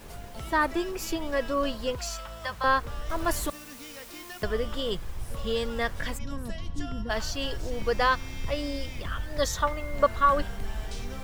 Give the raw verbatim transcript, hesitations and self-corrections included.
ꯆꯥꯗꯤꯡꯁꯤꯡ ꯑꯗꯨ ꯌꯦꯡꯁꯤꯟꯗꯕ ꯑꯃꯁꯨꯡ ꯗꯕꯗꯒꯤ ꯍꯦꯟꯅ ꯈꯖꯅ ꯄꯤꯔꯤꯕ ꯑꯁꯤ ꯎꯕꯗ ꯑꯩ ꯌꯥꯝꯅ ꯁꯥꯎꯅꯤꯡꯕ ꯐꯥꯎꯏ꯫